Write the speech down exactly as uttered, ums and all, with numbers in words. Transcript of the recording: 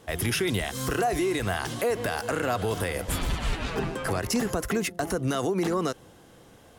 Это решение проверено. Это работает. Квартиры под ключ от одного миллиона.